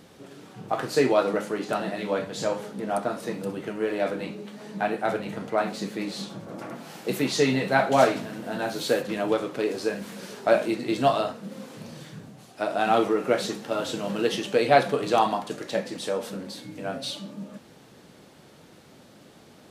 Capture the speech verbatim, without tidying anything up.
I can see why the referee's done it anyway myself. You know, I don't think that we can really have any have any complaints if he's if he's seen it that way. And, and as I said, you know, whether Peter's then uh, he's not a, a an over aggressive person or malicious, but he has put his arm up to protect himself, and you know, it's